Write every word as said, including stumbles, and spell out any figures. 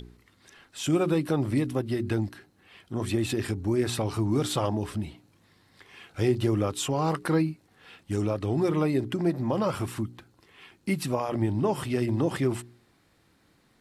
sodat hy kan weet wat jy dink en of jy sy gebooie sal gehoorsaam of nie. Hy het jou laat swaar kry, jou laat honger ly en toe met manna gevoed, iets waarmee nog jy nog jou